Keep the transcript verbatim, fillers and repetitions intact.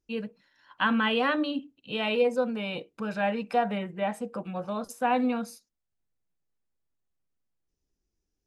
ir a Miami y ahí es donde pues radica desde hace como dos años.